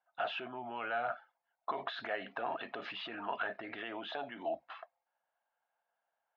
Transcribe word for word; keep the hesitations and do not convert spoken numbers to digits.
À ce moment-là, Cox Gaitan est officiellement intégré au sein du groupe.